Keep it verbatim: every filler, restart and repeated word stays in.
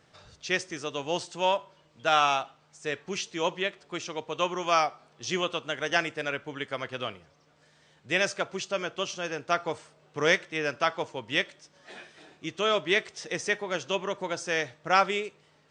чест и задоволство да се пушти објект кој што го подобрува животот на граѓаните на Република Македонија. Денеска пуштаме точно еден таков проект, еден таков објект, и тој објект е секогаш добро кога се прави